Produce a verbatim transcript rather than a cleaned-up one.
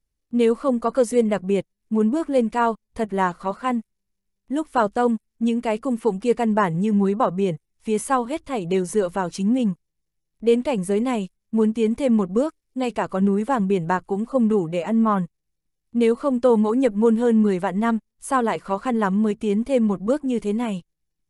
Nếu không có cơ duyên đặc biệt, muốn bước lên cao, thật là khó khăn. Lúc vào tông, những cái cung phụng kia căn bản như muối bỏ biển, phía sau hết thảy đều dựa vào chính mình. Đến cảnh giới này, muốn tiến thêm một bước, ngay cả có núi vàng biển bạc cũng không đủ để ăn mòn. Nếu không Tô Mỗ nhập môn hơn mười vạn năm, sao lại khó khăn lắm mới tiến thêm một bước như thế này?